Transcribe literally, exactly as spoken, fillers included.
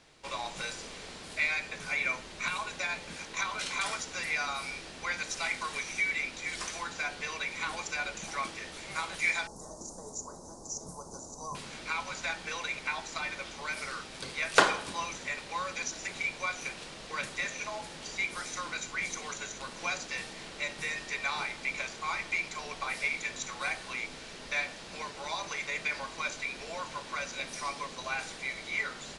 office, and uh, you know, how did that, how did, how was the, um, where the sniper was shooting to, towards that building, how was that obstructed? How did you have space where you couldn't see what the slope? How was that building outside of the perimeter, yet so close? And were, this is the key question, were additional Secret Service resources requested and then denied? Because I'm being told by agents directly that more broadly they've been requesting more from President Trump over the last few years.